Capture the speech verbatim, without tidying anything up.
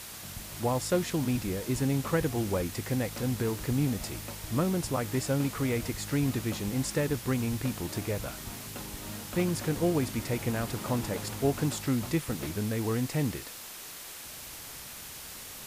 While social media is an incredible way to connect and build community, moments like this only create extreme division instead of bringing people together. Things can always be taken out of context or construed differently than they were intended.